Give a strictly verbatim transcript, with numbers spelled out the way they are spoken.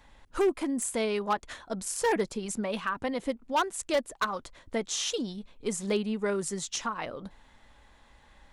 Who can say what absurdities may happen if it once gets out that she is Lady Rose's child?"